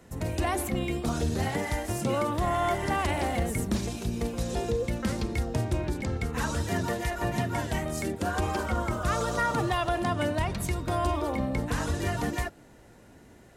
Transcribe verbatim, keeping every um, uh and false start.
Bless me, unless you oh, bless me. I will never, never, never let you go. I will never, never, never let you go. I will never, never.